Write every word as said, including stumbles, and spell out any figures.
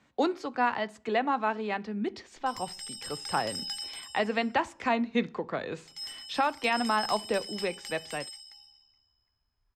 Und sogar als Glamour-Variante mit Swarovski-Kristallen. Also wenn das kein Hingucker ist. Schaut gerne mal auf der Uvex-Website